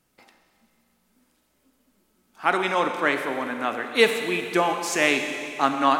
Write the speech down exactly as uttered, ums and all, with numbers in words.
How do we know to pray for one another if we don't say, I'm not